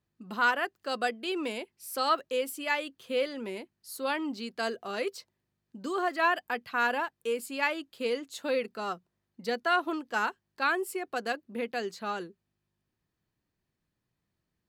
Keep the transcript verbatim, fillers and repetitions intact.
भारत कबड्डीमे सब एशियाई खेलमे स्वर्ण जीतल अछि, दू हजार अठारह एशियाई खेल छोड़ि कऽ जतय हुनका कांस्य पदक भेटल छल।